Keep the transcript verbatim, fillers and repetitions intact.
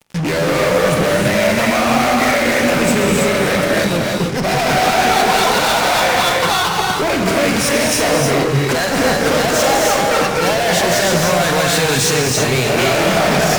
That actually sounds more like what she was saying to me.